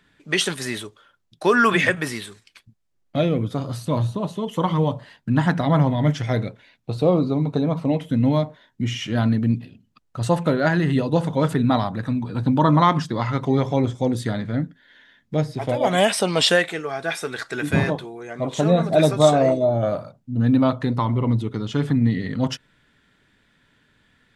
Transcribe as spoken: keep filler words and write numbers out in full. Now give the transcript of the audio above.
بيشتم في زيزو. كله بيحب زيزو. ايوه بس اصل اصل اصل هو بصراحه هو من ناحيه عمل هو ما عملش حاجه. بس هو زي ما بكلمك في نقطه ان هو مش يعني بن... كصفقه للاهلي هي اضافه قويه في الملعب، لكن لكن بره الملعب مش تبقى حاجه قويه خالص خالص يعني فاهم. بس ف طبعا هيحصل مشاكل وهتحصل اختلافات، طب ويعني ان طب شاء خليني الله ما اسالك تحصلش اي. بقى، بما اني بقى اتكلمت عن بيراميدز وكده، شايف ان ماتش